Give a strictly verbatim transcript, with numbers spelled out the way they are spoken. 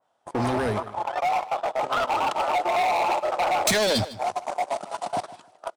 from the right. Kill him.